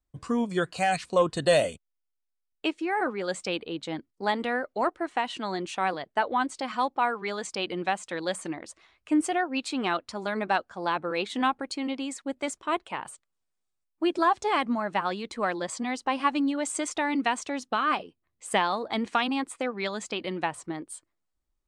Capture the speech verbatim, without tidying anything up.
Improve your cash flow today. If you're a real estate agent, lender, or professional in Charlotte that wants to help our real estate investor listeners, consider reaching out to learn about collaboration opportunities with this podcast. We'd love to add more value to our listeners by having you assist our investors buy, sell, and finance their real estate investments.